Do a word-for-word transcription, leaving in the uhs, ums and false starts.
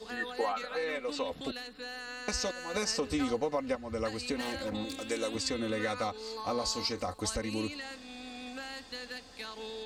di squadra. Eh, lo so. Adesso, adesso ti dico, poi parliamo della questione, ehm, della questione legata alla società, questa rivoluzione.